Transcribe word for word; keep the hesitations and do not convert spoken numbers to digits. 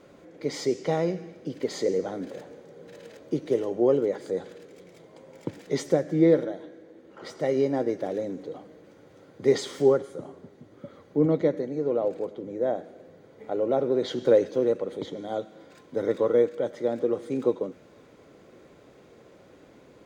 que se cae y que se levanta y que lo vuelve a hacer. Esta tierra está llena de talento, de esfuerzo. Uno que ha tenido la oportunidad a lo largo de su trayectoria profesional de recorrer prácticamente los cinco continentes.